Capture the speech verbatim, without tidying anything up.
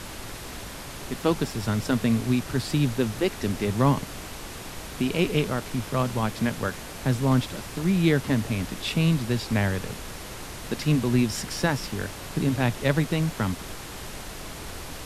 It focuses on something we perceive the victim did wrong. The A A R P Fraud Watch Network has launched a three-year campaign to change this narrative. The team believes success here could impact everything from